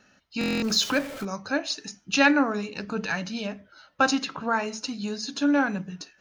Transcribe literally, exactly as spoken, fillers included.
Using script blockers is generally a good idea, but it requires the user to learn a bit.